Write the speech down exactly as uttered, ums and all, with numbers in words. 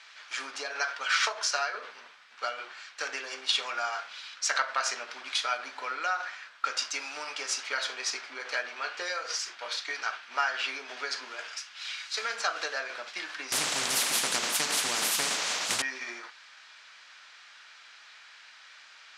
Je dis à la choc ça, pour attendre l'émission là, ça qui passe dans la production agricole là, quantité de monde qui est en situation de sécurité alimentaire, c'est parce que nous avons mal géré mauvaise gouvernance. Semaine, ça me donne avec un petit plaisir pour discuter de